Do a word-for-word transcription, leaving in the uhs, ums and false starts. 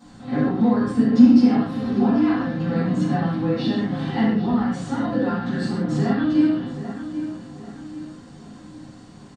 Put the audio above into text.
Reports that detail what happened during his evaluation and why some of the doctors who examined him